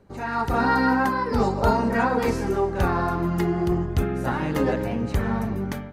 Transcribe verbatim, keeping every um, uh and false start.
ชาวฟ้าลูกองค์พระวิษณุกรรมสายเลือดแห่งชาติ